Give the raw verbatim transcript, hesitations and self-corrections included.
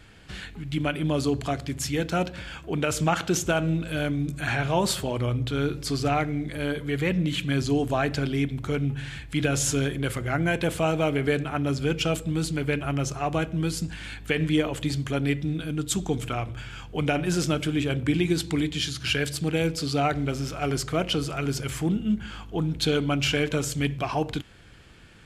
die man immer so praktiziert hat. Und das macht es dann ähm, herausfordernd, äh, zu sagen, äh, wir werden nicht mehr so weiterleben können, wie das äh, in der Vergangenheit der Fall war. Wir werden anders wirtschaften müssen, wir werden anders arbeiten müssen, wenn wir auf diesem Planeten äh, eine Zukunft haben. Und dann ist es natürlich ein billiges politisches Geschäftsmodell, zu sagen, das ist alles Quatsch, das ist alles erfunden und äh, man stellt das mit behaupteten